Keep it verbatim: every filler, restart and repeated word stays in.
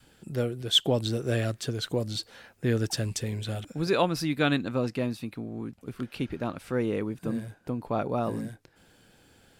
the the squads that they had to the squads the other ten teams had. Was it obviously you're going into those games thinking, well, if we keep it down to three here, we've done yeah. done quite well? Yeah. And